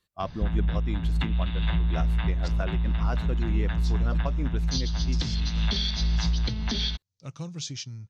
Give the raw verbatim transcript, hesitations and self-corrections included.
आप लोगों के लिए बहुत ही इंटरेस्टिंग कंटेंट हम लोग ला सके हर साल, लेकिन आज का जो ये एपिसोड है बहुत ही इंटरेस्टिंग है। A conversation